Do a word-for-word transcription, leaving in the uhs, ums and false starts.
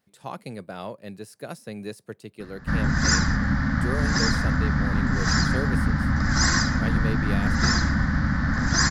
talking about and discussing this particular campaign during their Sunday morning worship services. Now you may be asking,